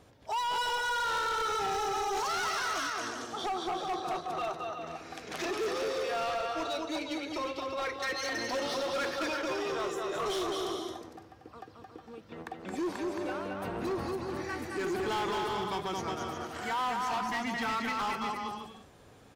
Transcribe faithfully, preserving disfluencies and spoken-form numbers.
Ya burada gül gibi torun varken tavusuna bırakılır mı biraz ya? Yuh yuh ya, yuh yuh. Yazıklar olsun babasına. Ya sen beni cami almışsın.